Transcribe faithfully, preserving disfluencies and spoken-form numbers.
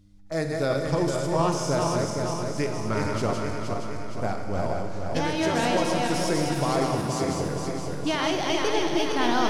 And the post-processing didn't match up that well. And yeah, it just right. wasn't yeah. the same vibe. Yeah, I, I didn't pick that up.